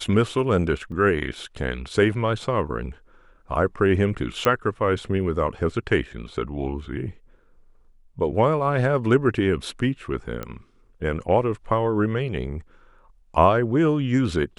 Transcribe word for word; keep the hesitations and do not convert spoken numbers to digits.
dismissal and disgrace can save my sovereign, I pray him to sacrifice me without hesitation," said Wolsey. "But while I have liberty of speech with him, and aught of power remaining, I will use it